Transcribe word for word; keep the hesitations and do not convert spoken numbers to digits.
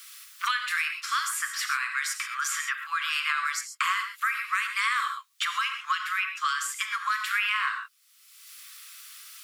Wondery Plus subscribers can listen to forty-eight hours ad-free right now. Join Wondery Plus in the Wondery app.